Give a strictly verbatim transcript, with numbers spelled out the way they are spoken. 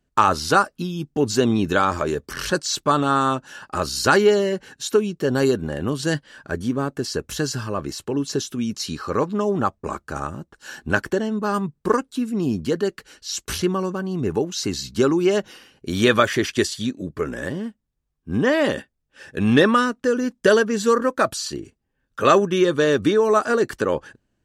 A za í podzemní dráha je předspaná a za je stojíte na jedné noze a díváte se přes hlavy spolucestujících rovnou na plakát, na kterém vám protivný dědek s přimalovanými vousy sděluje: je vaše štěstí úplné? Ne, nemáte-li televizor do kapsy. Claudie V. Viola Elektro,